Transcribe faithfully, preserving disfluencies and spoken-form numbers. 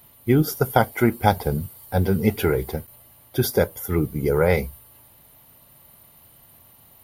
Use the factory pattern and an iterator to step through the array.